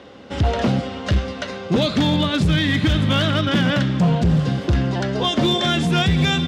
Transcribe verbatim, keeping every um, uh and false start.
وكو ما زي كتبانه وكو ما زي كتبانه